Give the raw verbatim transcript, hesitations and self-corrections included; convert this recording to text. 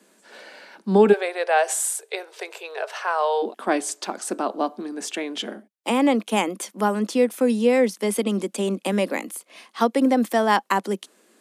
motivated us in thinking of how Christ talks about welcoming the stranger. Anne and Kent volunteered for years visiting detained immigrants, helping them fill out applications.